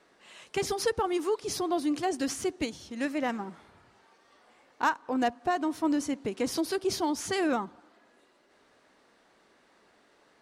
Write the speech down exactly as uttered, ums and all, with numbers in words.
Quels sont ceux parmi vous qui sont dans une classe de C P? Levez la main. Ah, on n'a pas d'enfants de C P. Quels sont ceux qui sont en C E un?